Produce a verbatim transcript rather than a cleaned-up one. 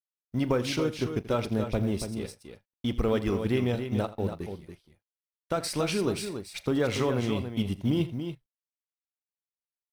небольшое трехэтажное поместье и проводил время на отдыхе. Так сложилось, что я с женами и детьми